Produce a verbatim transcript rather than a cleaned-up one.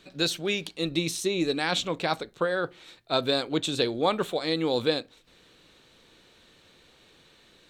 This week in D C, the National Catholic Prayer Event, which is a wonderful annual event,